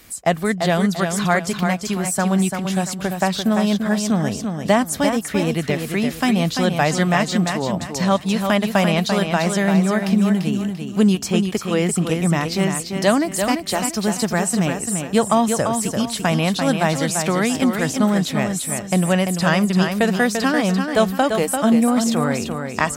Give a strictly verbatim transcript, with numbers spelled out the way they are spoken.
Edward Jones works hard to connect you with someone you can trust professionally and personally. That's why they created their free financial advisor matching tool to help you find a financial advisor in your community. When you take the quiz and get your matches, don't expect just a list of resumes. You'll also see each financial advisor's story and personal interests. And when it's time to meet for the first time, they'll focus on your story. Ask